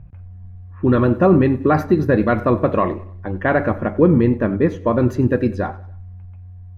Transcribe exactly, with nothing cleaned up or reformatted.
Fonamentalment plàstics derivats del petroli, encara que freqüentment també es poden sintetitzar.